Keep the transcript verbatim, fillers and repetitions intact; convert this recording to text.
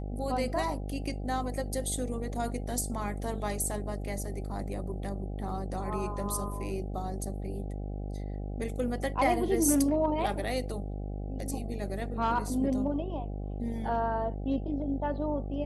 वो कौन देखा सा? है कि कितना, मतलब जब शुरू में था कितना स्मार्ट था और बाईस साल बाद कैसा दिखा दिया, बुढ़ा बुढ़ा, दाढ़ी एकदम हाँ। सफेद, बाल सफेद, बिल्कुल मतलब अरे वो जो टेररिस्ट निम्बू है, लग रहा है ये तो। निम्बू, अजीब ही लग रहा है बिल्कुल हाँ इसमें तो। निम्बू नहीं है, हम्म। आ, प्रीति जिंटा जो होती है